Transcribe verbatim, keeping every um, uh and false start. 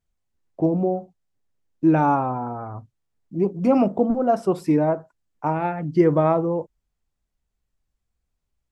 cómo la, di- digamos, cómo la sociedad ha llevado